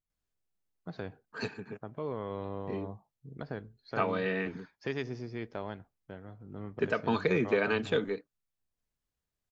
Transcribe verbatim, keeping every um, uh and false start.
No sé, Eh, tampoco, no sé, o sea, Está bueno. sí, sí, sí, sí, sí, está bueno, pero no, no me Te parece tapa un head y te mejor gana el tampoco. choque.